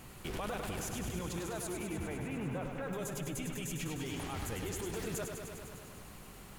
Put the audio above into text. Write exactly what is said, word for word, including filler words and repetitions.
Подарки, скидки на утилизацию или трейд-ин до ста двадцати пяти тысяч рублей. Акция действует до тридцатого.